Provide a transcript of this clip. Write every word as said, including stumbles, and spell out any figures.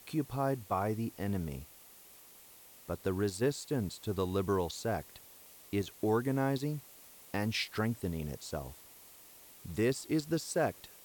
occupied by the enemy. But the resistance to the liberal sect is organizing and strengthening itself. This is the sect